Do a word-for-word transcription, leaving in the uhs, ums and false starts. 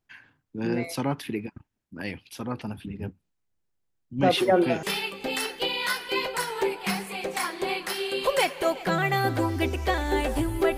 آه، ماشي. اتسرعت في الإجابة. أيوه اتسرعت أنا في الإجابة. طب ماشي يلا. أوكي. मैं तो काना घूंघट का ढूंढ